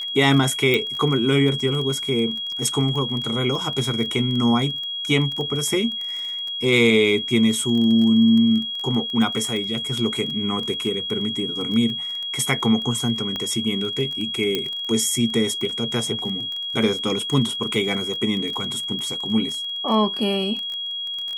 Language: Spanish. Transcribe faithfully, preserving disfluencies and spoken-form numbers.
Y además que como lo divertido del juego es que es como un juego contra reloj, a pesar de que no hay tiempo per se, eh, tienes un, como una pesadilla que es lo que no te quiere permitir dormir, que está como constantemente siguiéndote y que pues si te despierta te hace como perder todos los puntos porque hay ganas dependiendo de cuántos puntos acumules. Ok.